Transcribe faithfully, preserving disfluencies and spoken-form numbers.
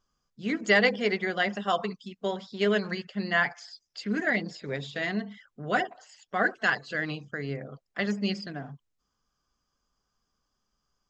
You've dedicated your life to helping people heal and reconnect to their intuition. What sparked that journey for you? I just need to know.